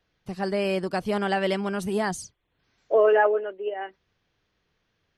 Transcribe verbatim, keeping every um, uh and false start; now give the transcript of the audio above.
Concejal de Educación, hola Belén, buenos días. Hola, buenos días.